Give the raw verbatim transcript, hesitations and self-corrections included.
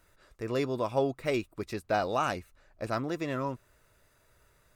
They label the whole cake, which is their life, as I'm living an un-